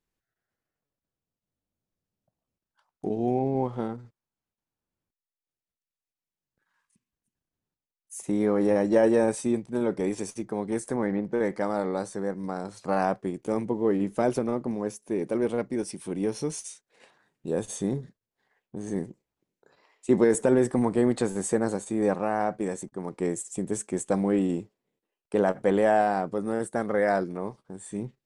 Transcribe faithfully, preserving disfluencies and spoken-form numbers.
Uh, ajá. Sí, oye, ya, ya, ya, sí entiendo lo que dices, sí, como que este movimiento de cámara lo hace ver más rápido y todo un poco y falso, ¿no? Como este, tal vez rápidos y furiosos, ya sí, sí. Sí, pues tal vez como que hay muchas escenas así de rápidas y como que sientes que está muy, que la pelea pues no es tan real, ¿no? Así.